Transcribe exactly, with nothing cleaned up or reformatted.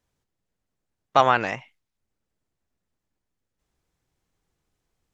ประมาณไหน